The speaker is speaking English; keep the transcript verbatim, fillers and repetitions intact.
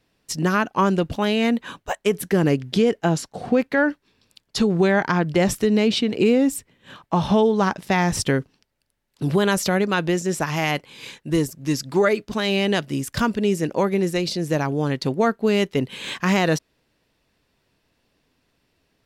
It's not on the plan, but it's going to get us quicker to where our destination is a whole lot faster. When I started my business, I had this this great plan of these companies and organizations that I wanted to work with. And I had a